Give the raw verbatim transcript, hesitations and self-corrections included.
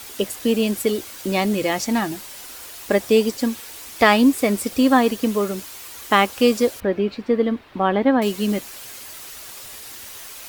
എക്സ്പീരിയൻസിൽ ഞാൻ നിരാശനാണ്. പ്രത്യേകിച്ചും time sensitive ആയിരിക്കുമ്പോഴും package പ്രതീക്ഷിച്ചതിലും വളരെ വൈകിയും